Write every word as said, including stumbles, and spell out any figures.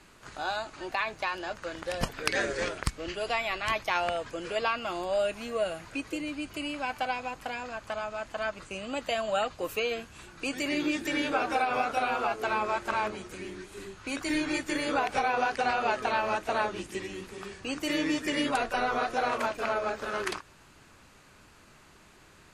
Cái chăn ở bên đó, bên đó cái nhà na chào bên đó là nó đi vào, pitiri pitiri batara batara batara batara pitiri mấy tên của cà phê, pitiri pitiri batara batara batara batara pitiri, pitiri pitiri batara batara batara batara pitiri, pitiri pitiri batara batara batara batara.